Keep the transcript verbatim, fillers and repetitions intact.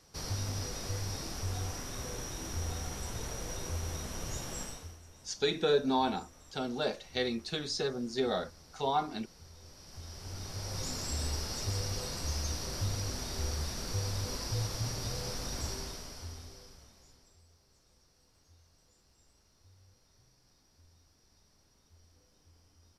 Speedbird Niner, turn left heading two seven zero, climb and